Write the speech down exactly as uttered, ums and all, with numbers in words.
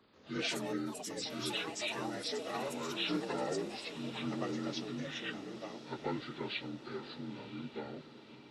A qualificação é fundamental.